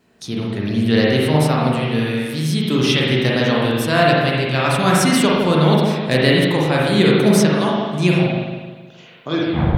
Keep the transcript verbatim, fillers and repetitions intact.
qui est donc le ministre de la Défense, a rendu une visite au chef d'état-major de Tsahal après une déclaration assez surprenante d'Amir Kochavi concernant l'Iran.